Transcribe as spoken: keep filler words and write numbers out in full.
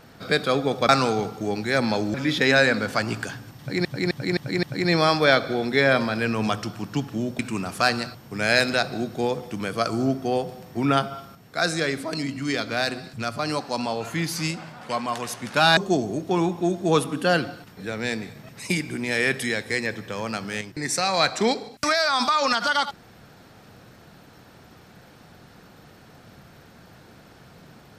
Peta huko kwa ano kuongea maulisha yale yamefanyika. Lakini lakini lakini lakini mambo ya kuongea maneno matuputupu huko tunafanya. Unaenda huko tumefanya huko una kazi haifanywi juu ya gari, inafanywa kwa maofisi, kwa mahospitali. Huko huko huko huko hospitali. Jameni, hii dunia yetu ya Kenya tutaona mengi. Ni sawa tu. Wewe ambao unataka